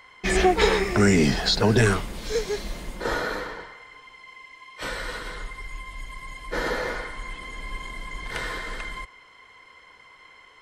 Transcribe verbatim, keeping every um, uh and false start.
Breathe. Slow down.